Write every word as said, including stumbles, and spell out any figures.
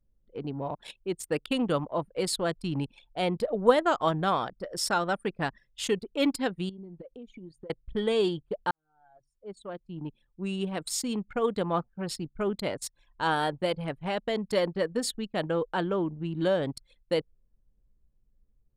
anymore. It's the Kingdom of Eswatini, and whether or not South Africa should intervene in the issues that plague uh, Eswatini. We have seen pro-democracy protests uh, that have happened, and uh, this week alone we learned that